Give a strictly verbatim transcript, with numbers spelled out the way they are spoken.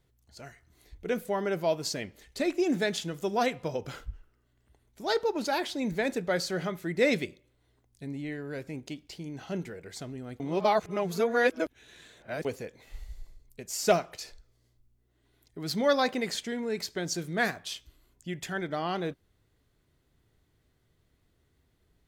Sorry. But informative all the same. Take the invention of the light bulb. The light bulb was actually invented by Sir Humphrey Davy in the year, I think, eighteen hundred or something like that. With it. It sucked. It was more like an extremely expensive match. You'd turn it on, and